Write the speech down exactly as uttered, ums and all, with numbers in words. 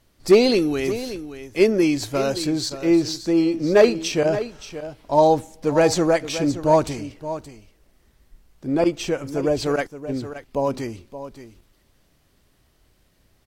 dealing with, dealing with in these verses, these verses is the is nature, the nature of the of resurrection, the resurrection body. body. The nature of the, the, resurrection, the resurrection body. body.